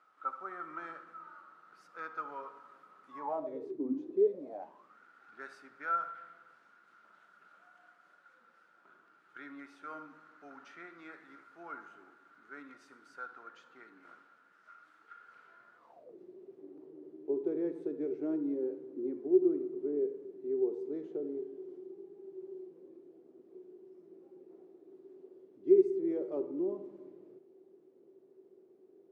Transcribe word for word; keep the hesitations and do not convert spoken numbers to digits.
Какое мы с этого евангельского чтения для себя привнесем поучение и пользу, вынесем с этого чтения? Повторять содержание не буду, вы его слышали. Действие одно,